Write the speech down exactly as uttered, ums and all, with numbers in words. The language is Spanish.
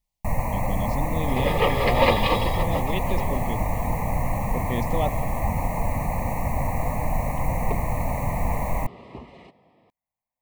Me conocen muy bien, compadre. No te me agüites porque, porque esto va...